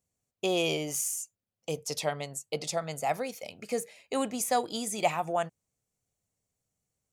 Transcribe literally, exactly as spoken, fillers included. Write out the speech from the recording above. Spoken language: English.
is it determines it determines everything because it would be so easy to have one